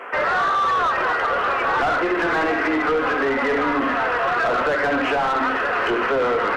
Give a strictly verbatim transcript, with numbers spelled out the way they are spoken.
Not given to many people to be given a second chance to serve.